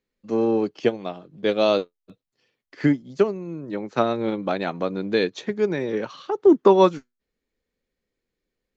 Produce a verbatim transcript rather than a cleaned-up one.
너 기억나? 내가 그 이전 영상은 많이 안 봤는데 최근에 하도 떠 가지고